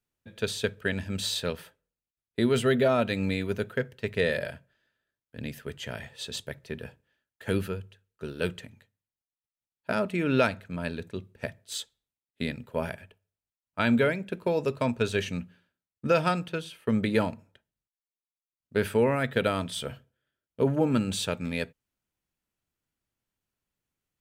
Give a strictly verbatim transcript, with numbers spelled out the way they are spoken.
to Cyprian himself. He was regarding me with a cryptic air, beneath which I suspected a covert gloating. "How do you like my little pets?" he inquired. "I am going to call the composition The Hunters from Beyond." Before I could answer, a woman suddenly appeared.